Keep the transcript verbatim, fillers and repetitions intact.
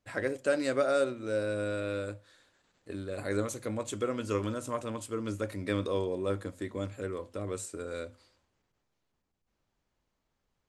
الحاجات التانية بقى ال- الحاجة زي مثلا كان ماتش بيراميدز، رغم ان انا سمعت ان ماتش بيراميدز ده كان جامد اه والله، كان فيه جوان حلوة وبتاع، بس